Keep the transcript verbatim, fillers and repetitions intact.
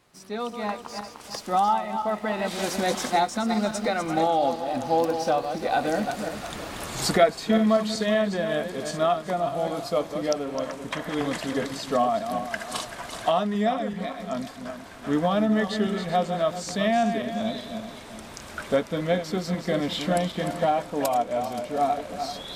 Still get straw incorporated into this mix and have something that's going to mold and hold itself together. If it's got too much sand in it, it's not going to hold itself together, particularly once we get the straw in. On the other hand, we want to make sure that it has enough sand in it that the mix isn't going to shrink and crack a lot as it dries.